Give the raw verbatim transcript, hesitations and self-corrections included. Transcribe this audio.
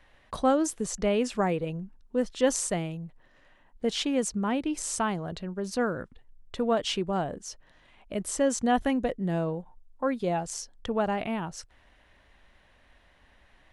Close this day's writing with just saying that she is mighty silent and reserved to what she was, and says nothing but no or yes to what I ask.